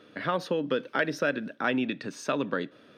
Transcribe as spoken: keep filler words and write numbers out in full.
household, but I decided I needed to celebrate